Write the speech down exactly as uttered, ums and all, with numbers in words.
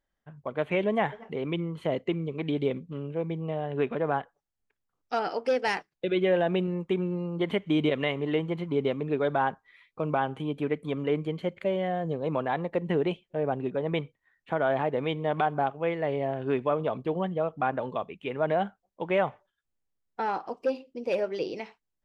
quán cà phê luôn nha, để mình sẽ tìm những cái địa điểm ừ, rồi mình ờ, gửi qua cho bạn. Ờ, ok bạn. Thế bây giờ là mình tìm danh sách địa điểm này, mình lên danh sách địa điểm mình gửi qua bạn. Còn bạn thì chịu trách nhiệm lên danh sách cái ờ, những cái món ăn cần thử đi, rồi bạn gửi qua cho mình. Sau đó hai đứa mình ờ, bàn bạc với lại ờ, gửi vào nhóm chung luôn, cho các bạn đóng góp ý kiến vào nữa. Ok không? Ờ, ok, mình thấy hợp lý nè.